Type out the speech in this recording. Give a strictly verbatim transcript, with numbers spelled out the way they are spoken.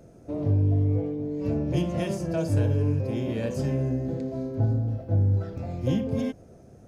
Mit Hester Sel, die erzählt,